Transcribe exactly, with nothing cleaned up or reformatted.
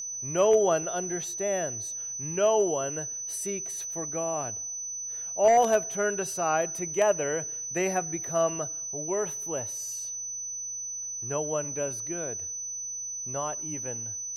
No one understands. No one seeks for God. All have turned aside. Together they have become worthless. No one does good, not even